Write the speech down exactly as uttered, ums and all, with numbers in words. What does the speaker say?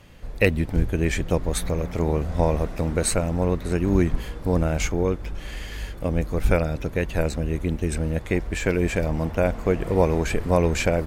együttműködési tapasztalatról hallhattunk beszámolót. Ez egy új vonás volt, amikor felálltak egyházmegyék, intézmények képviselői, és elmondták, hogy a valós, valóság